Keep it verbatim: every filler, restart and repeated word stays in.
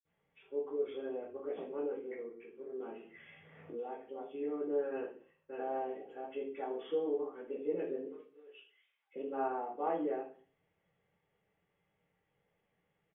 pocos, eh, pocas semanas de lo que fueron las, la actuación eh, eh, que causó a decenas de muertos en la valla